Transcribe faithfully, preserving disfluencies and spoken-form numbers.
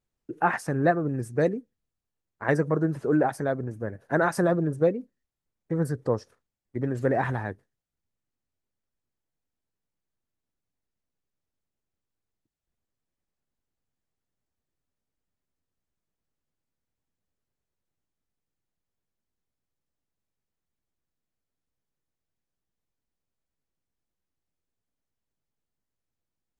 احسن لعبه بالنسبه لي، عايزك برضو انت تقول لي احسن لعبه بالنسبه لك. انا احسن لعبه بالنسبه لي فيفا ستاشر، دي بالنسبه لي احلى حاجه.